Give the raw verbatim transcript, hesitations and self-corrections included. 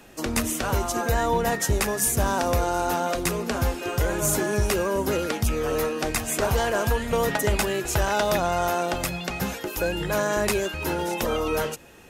Ekibyawula kimusaawa ensi y'obwetyo sagala munno temwekyawa ffenna lyekkubo